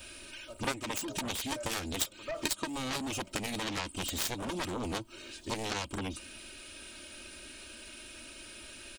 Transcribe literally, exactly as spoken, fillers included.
Durante los últimos siete años es como hemos obtenido la posición número uno en la producción.